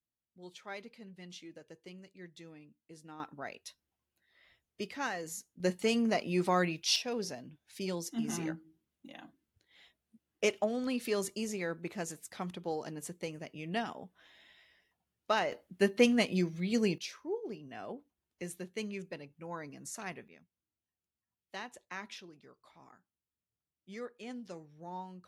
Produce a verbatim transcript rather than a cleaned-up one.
will try to convince you that the thing that you're doing is not right. Because the thing that you've already chosen feels mm-hmm. easier. Yeah. It only feels easier because it's comfortable and it's a thing that you know. But the thing that you really truly know is the thing you've been ignoring inside of you. That's actually your car. You're in the wrong